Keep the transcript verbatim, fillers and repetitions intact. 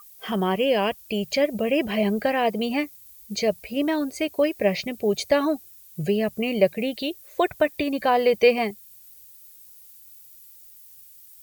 हमारे art teacher बड़े भयंकर आदमी हैं। जब भी मैं उनसे कोई प्रश्न पूछता हूँ, वे अपनी लकड़ी की फुट पट्टी निकाल लेते हैं।